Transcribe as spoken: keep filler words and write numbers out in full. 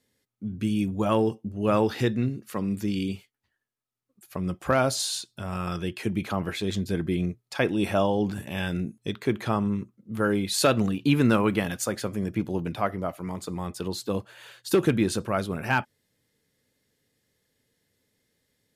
be well well hidden from the from the press. Uh, they could be conversations that are being tightly held, and it could come very suddenly, even though, again, it's like something that people have been talking about for months and months. It'll still still could be a surprise when it happens.